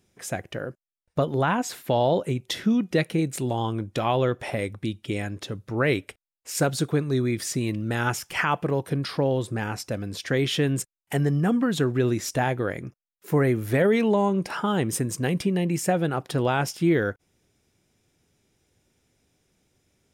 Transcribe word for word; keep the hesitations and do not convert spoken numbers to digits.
sector. But last fall, a two decades long dollar peg began to break. Subsequently, we've seen mass capital controls, mass demonstrations, and the numbers are really staggering. For a very long time, since nineteen ninety-seven up to last year,